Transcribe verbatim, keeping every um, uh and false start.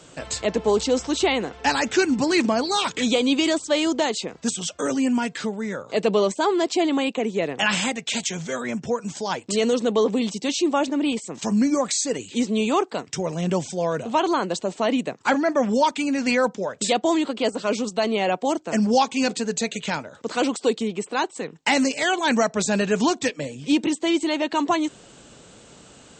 Это получилось случайно. And I couldn't believe my luck. И я не верил в своей удаче. This was early in my career. Это было в самом начале моей карьеры. And I had to catch a very important flight. Мне нужно было вылететь очень важным рейсом. From New York City. Из Нью-Йорка. To Orlando, Florida. В Орландо, штат Флорида. I remember walking into the airport. Я помню, как я захожу в здание аэропорта. And walking up to the ticket counter. Подхожу к стойке регистрации. And the airline representative looked at me. И представитель авиакомпании